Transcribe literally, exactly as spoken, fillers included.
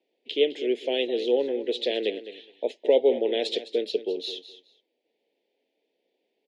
he came to refine his own understanding of proper monastic principles.